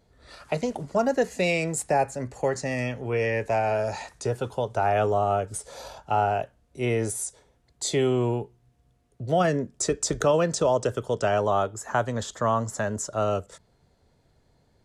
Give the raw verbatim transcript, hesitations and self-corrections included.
I think one of the things that's important with uh, difficult dialogues uh, is to, one, to, to go into all difficult dialogues having a strong sense of